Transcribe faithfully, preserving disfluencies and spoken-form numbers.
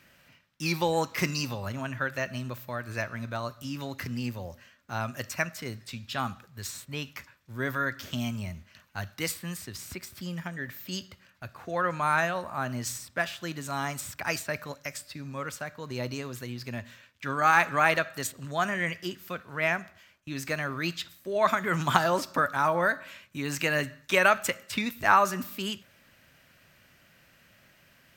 Evel Knievel. Anyone heard that name before? Does that ring a bell? Evel Knievel um, attempted to jump the Snake River Canyon, a distance of sixteen hundred feet, a quarter mile on his specially designed SkyCycle X two motorcycle. The idea was that he was going to ride up this one hundred eight foot ramp. He was going to reach four hundred miles per hour. He was going to get up to two thousand feet.